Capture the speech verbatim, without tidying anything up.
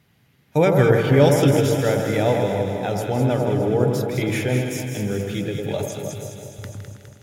However, he also described the album as one that rewards patience and repeated lessons.